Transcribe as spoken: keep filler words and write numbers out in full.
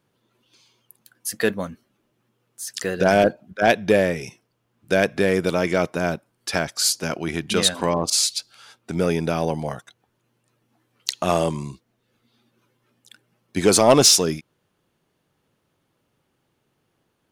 It's a good one. It's good. That uh, that day, that day that I got that text that we had just yeah. crossed the million dollar mark. Um, because honestly,